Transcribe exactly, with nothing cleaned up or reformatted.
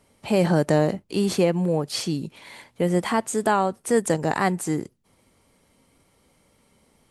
配合的一些默契，就是他知道这整个案子